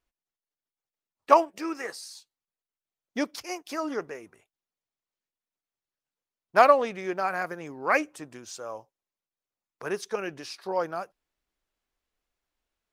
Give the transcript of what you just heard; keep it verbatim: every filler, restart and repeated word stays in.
Don't do this. You can't kill your baby. Not only do you not have any right to do so, but it's going to destroy not